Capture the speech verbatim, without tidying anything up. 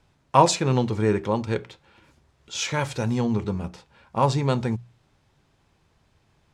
Als je een ontevreden klant hebt, schuif dat niet onder de mat. Als iemand een